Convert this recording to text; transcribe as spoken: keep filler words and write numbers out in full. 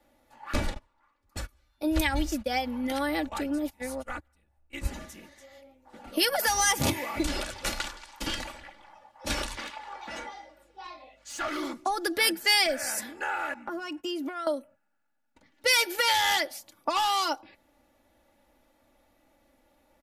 And now he's dead. And now I have too much for isn't it? He was alive. Oh, the big fist. I like these, bro. Big fist. Oh.